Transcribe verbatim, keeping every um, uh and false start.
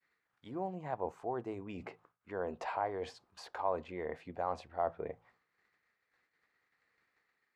You only have a four-day week your entire college year if you balance it properly.